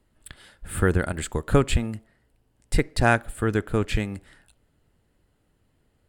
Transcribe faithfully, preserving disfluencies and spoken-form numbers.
further underscore coaching, TikTok, further coaching,